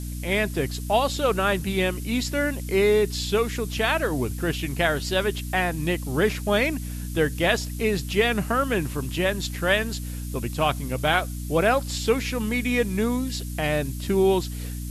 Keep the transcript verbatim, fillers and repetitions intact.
Antics. Also nine p.m. Eastern, it's Social Chatter with Christian Karasevich and Nick Rishwain. Their guest is Jen Herman from Jen's Trends. They'll be talking about what else, social media news and tools.